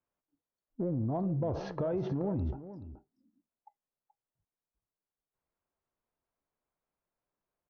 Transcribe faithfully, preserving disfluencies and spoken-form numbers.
Ungene baska i snoren.